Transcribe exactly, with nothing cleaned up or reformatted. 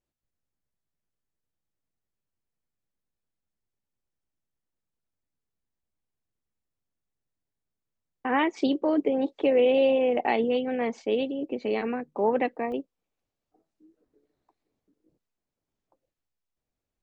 Ah, sí, pues tenéis que ver, ahí hay una serie que se llama Cobra Kai.